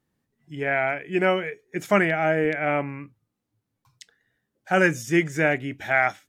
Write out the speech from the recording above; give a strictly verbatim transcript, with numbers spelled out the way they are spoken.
Yeah, you know, it's funny. I um, had a zigzaggy path